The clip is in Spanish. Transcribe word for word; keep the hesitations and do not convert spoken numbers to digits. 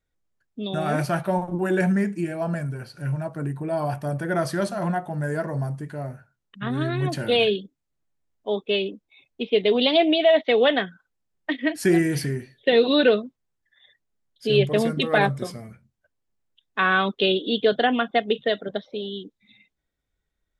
No, No, esa es con Will Smith y Eva Méndez. Es una película bastante graciosa, es una comedia romántica muy, ah, muy ok, chévere. ok. Y si es de William Smith debe ser buena, Sí, sí, seguro. Sí, cien este por es un ciento tipazo. garantizada. Ah, ok. ¿Y qué otras más te has visto de pronto así?